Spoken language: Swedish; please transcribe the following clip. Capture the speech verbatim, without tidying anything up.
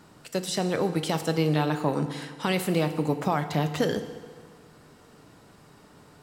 Att du känner dig obekräftad i din relation. Har ni funderat på att gå parterapi?